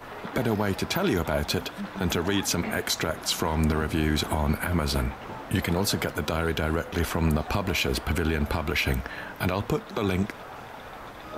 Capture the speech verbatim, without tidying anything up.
better way to tell you about it than to read some extracts from the reviews on Amazon. You can also get the diary directly from the publishers, Pavilion Publishing, and I'll put the link